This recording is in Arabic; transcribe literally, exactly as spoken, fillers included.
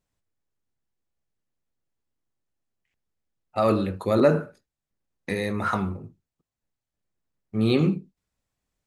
هقول لك ولد. إيه، محمد. ميم.